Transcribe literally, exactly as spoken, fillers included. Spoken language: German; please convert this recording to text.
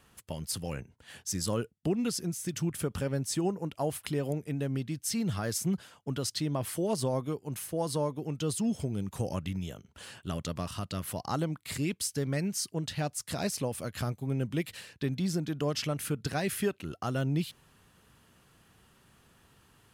aufbauen zu wollen. Sie soll Bundesinstitut für Prävention und Aufklärung in der Medizin heißen und das Thema Vorsorge und Vorsorgeuntersuchungen koordinieren. Lauterbach hat da vor allem Krebs, Demenz und Herz-Kreislauf-Erkrankungen im Blick, denn die sind in Deutschland für drei Viertel aller nicht